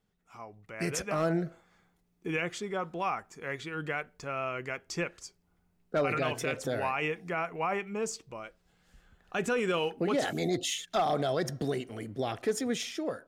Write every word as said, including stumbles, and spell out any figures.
how bad it's it is. Un- it actually got blocked. Actually, or got uh, got tipped. Probably I don't know if that's why right. it got why it missed, but I tell you though. Well, yeah, I mean, it's oh no, it's blatantly blocked because it was short.